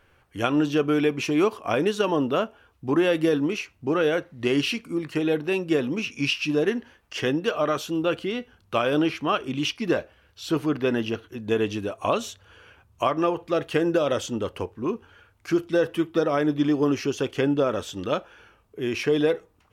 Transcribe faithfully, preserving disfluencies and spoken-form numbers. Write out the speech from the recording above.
Yalnızca böyle bir şey yok. Aynı zamanda buraya gelmiş, buraya değişik ülkelerden gelmiş işçilerin kendi arasındaki dayanışma, ilişki de sıfır derecede az. Arnavutlar kendi arasında toplu. Kürtler, Türkler aynı dili konuşuyorsa kendi arasında. Ee, şeyler